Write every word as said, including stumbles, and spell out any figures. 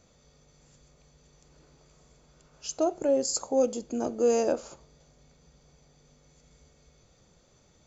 что происходит на гэф